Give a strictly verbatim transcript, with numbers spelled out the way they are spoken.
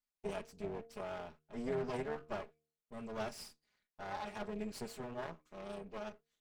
I had to do it uh, a year later, but nonetheless, uh, I have a new sister-in-law, and uh,